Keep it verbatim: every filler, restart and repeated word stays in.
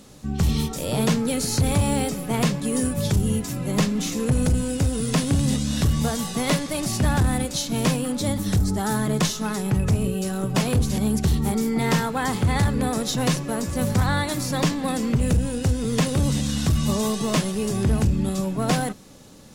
And you said that you keep them true, but then things started changing, started trying to rearrange things, and now I have no choice but to find someone new. Oh boy, you don't know what